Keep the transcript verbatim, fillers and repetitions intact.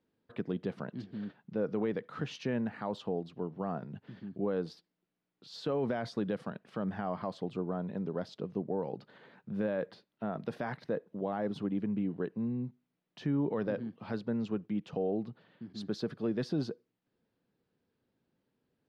markedly different. Mm-hmm. The the way that Christian households were run mm-hmm. was so vastly different from how households are run in the rest of the world that uh, the fact that wives would even be written to, or that mm-hmm. husbands would be told mm-hmm. specifically, this is